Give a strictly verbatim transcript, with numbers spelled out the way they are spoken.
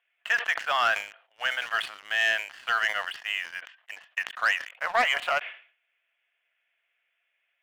Statistics on women versus men serving overseas is it's crazy. Right, you're